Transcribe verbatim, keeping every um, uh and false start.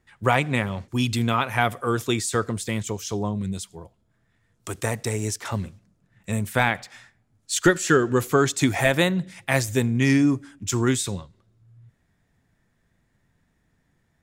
Right now, we do not have earthly circumstantial shalom in this world, but that day is coming. And in fact, Scripture refers to heaven as the new Jerusalem.